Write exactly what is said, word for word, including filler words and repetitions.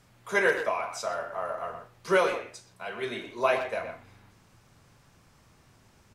critter thoughts are, are, are brilliant. I really like them.